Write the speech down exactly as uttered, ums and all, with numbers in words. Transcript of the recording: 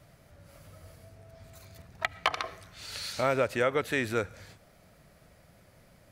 Ah, dat, ja, Gott sei